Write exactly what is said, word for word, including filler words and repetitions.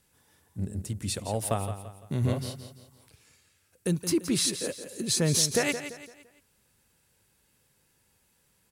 een, een typische alfa mm-hmm. was? Een typisch... Uh, zijn sterk...